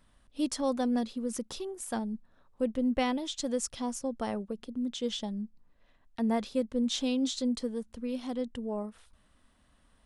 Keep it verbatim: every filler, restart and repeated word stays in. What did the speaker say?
He told them that he was a king's son who had been banished to this castle by a wicked magician, and that he had been changed into the three-headed dwarf.